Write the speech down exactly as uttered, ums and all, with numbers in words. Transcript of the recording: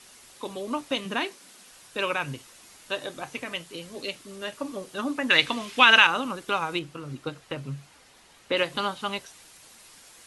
como unos pendrive, pero grandes. Entonces, básicamente, es, es, no, es como, no es un pendrive, es como un cuadrado, no sé si los has visto, los discos externos. Pero estos no son ex